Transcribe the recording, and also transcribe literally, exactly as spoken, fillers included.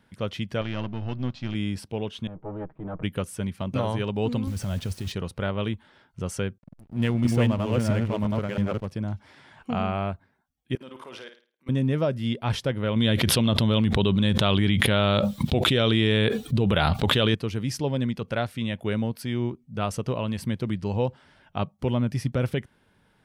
čítali alebo hodnotili spoločne poviedky, napríklad scény fantázie, no. lebo o tom sme sa najčastejšie rozprávali. Zase neúmyselná vánočná reklama, ktorá nie je zaplatená. A jednoducho, že mne nevadí až tak veľmi, aj keď som na tom veľmi podobne, tá lyrika, pokiaľ je dobrá. Pokiaľ je to, že vyslovene mi to trafí nejakú emóciu, dá sa to, ale nesmie to byť dlho. A podľa mňa ty si perfekt